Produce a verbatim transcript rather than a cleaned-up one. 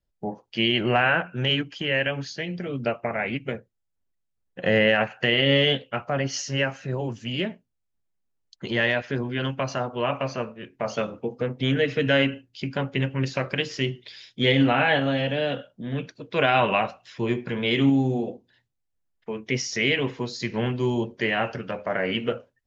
porque lá meio que era o centro da Paraíba, é, até aparecer a ferrovia, e aí a ferrovia não passava por lá, passava, passava por Campina, e foi daí que Campina começou a crescer. E aí lá ela era muito cultural, lá foi o primeiro, foi o terceiro, foi o segundo teatro da Paraíba.